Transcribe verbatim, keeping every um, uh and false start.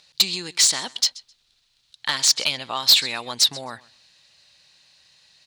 "Do you accept?" asked Anne of Austria once more.